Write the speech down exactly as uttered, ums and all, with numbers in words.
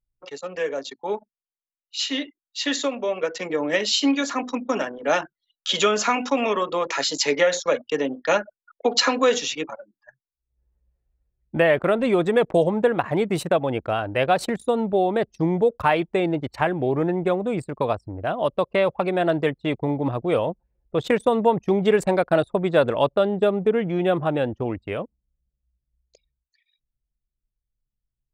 개선돼 가지고 시, 실손보험 같은 경우에 신규 상품뿐 아니라 기존 상품으로도 다시 재개할 수가 있게 되니까 꼭 참고해 주시기 바랍니다. 네, 그런데 요즘에 보험들 많이 드시다 보니까 내가 실손보험에 중복 가입돼 있는지 잘 모르는 경우도 있을 것 같습니다. 어떻게 확인하면 될지 궁금하고요. 또 실손보험 중지를 생각하는 소비자들 어떤 점들을 유념하면 좋을지요?